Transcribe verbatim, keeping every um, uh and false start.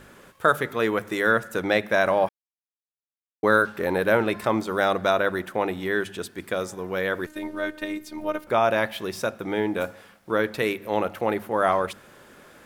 perfectly with the earth to make that all work, and it only comes around about every twenty years just because of the way everything rotates. And what if God actually set the moon to rotate on a twenty-four hour